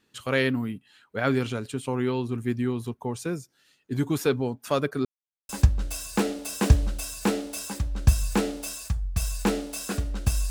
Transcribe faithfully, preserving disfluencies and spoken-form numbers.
اخرين ويعاود يرجع للتوتوريالز والفيديوز والكورسز دوكو سي بون طفى داك